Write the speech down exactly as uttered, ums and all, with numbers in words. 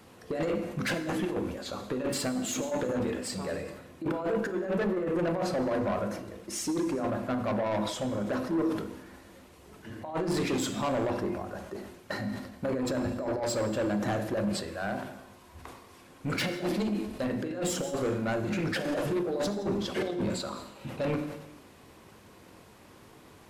Yəni, mükəlləflik olmayacaq, belə sən sual belə verilsin gərək. İbarət göylərdə və yerdə nə varsa Allah ibarət edir. İstəyir qiyamətdən qabaq, sonra dəxli yoxdur. Adi zikir Subhanallah da ibarətdir. Məgər cənnətdə Allah s.ə.v. tərifləməyəcəklər. Mükəlləflik, yəni belə sual verilməlidir ki, mükəlləflik olacaq, olmayacaq, olmayacaq. Yəni,